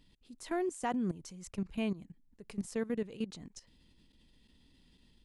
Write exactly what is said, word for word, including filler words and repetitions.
He turned suddenly to his companion, the conservative agent.